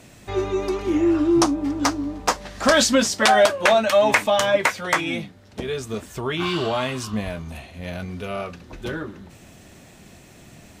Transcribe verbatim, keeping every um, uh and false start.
Christmas Spirit one oh five three. It is the Three Wise Men, and uh, they're